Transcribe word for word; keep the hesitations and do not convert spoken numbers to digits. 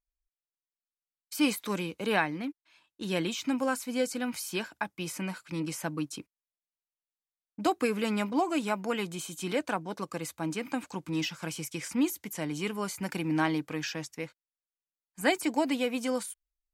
Все истории реальны, и я лично была свидетелем всех описанных в книге событий. До появления блога я более десяти лет работала корреспондентом в крупнейших российских СМИ, специализировалась на криминальных происшествиях. За эти годы я видела